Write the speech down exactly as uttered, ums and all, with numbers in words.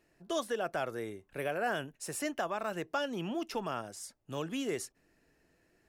dos de la tarde. Regalarán sesenta barras de pan y mucho más. No olvides,